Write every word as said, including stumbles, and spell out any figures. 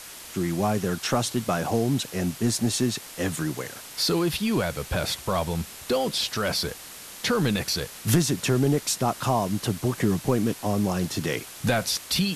Factory, why they're trusted by homes and businesses everywhere. So if you have a pest problem, don't stress it. Terminix it. Visit Terminix dot com to book your appointment online today. That's T